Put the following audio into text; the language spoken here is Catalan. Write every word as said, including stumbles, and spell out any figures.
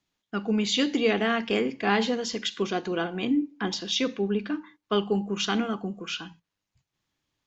La Comissió triarà aquell que haja de ser exposat oralment, en sessió pública, pel concursant o la concursant.